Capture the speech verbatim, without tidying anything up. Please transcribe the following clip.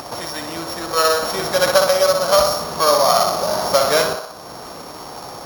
She's a YouTuber. She's going to come hang out at the house for a while. Sound good?